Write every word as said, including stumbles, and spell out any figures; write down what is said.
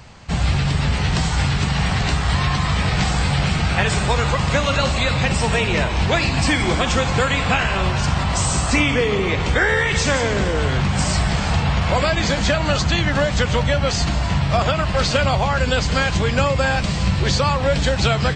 And his opponent from Philadelphia, Pennsylvania, weighing two hundred thirty pounds, Stevie Richards. Well, ladies and gentlemen, Stevie Richards will give us one hundred percent of heart in this match. We know that. We saw Richards uh, make